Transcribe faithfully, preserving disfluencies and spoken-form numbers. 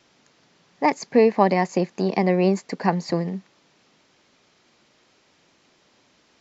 let's pray for their safety and the rains to come soon